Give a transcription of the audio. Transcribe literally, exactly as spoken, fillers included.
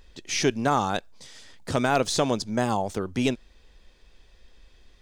should not come out of someone's mouth or be in